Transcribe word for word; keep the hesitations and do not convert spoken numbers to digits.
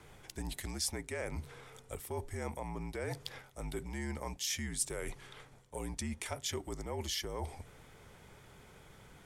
Then you can listen again at four p.m. on Monday and at noon on Tuesday, or indeed catch up with an older show